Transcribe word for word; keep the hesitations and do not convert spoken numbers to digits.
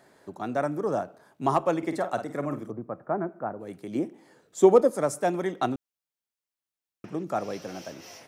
दुकानदारांविरोधात महापालिकेच्या अतिक्रमण विरोधी पथकाने कारवाई केली आहे। सोबतच रस्त्यांवरील अनुदान कारवाई करण्यात आली।